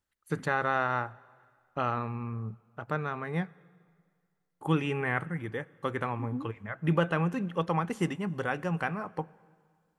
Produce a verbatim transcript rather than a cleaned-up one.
secara um, apa namanya kuliner gitu ya. Kalau kita ngomongin Mhm. kuliner di Batam itu otomatis jadinya beragam karena pe-